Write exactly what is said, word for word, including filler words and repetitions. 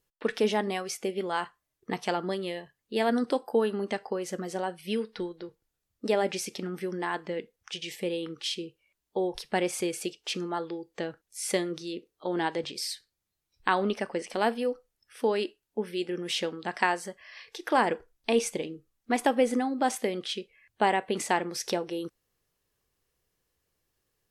porque Janel esteve lá, naquela manhã, e ela não tocou em muita coisa, mas ela viu tudo. E ela disse que não viu nada de diferente, ou que parecesse que tinha uma luta, sangue ou nada disso. A única coisa que ela viu foi o vidro no chão da casa, que, claro, é estranho, mas talvez não o bastante para pensarmos que alguém